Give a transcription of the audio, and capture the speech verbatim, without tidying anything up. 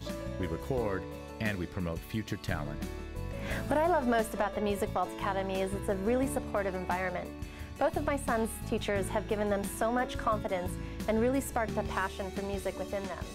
We record and we promote future talent. What I love most about the Music Vault Academy is it's a really supportive environment. Both of my sons' teachers have given them so much confidence and really sparked a passion for music within them.